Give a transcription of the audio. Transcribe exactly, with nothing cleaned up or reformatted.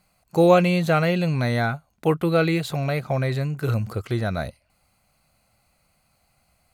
गोवानि जानाय-लोंनाया पुर्तगाली संनाय-खावनायजों गोहोम खोख्लैजानाय।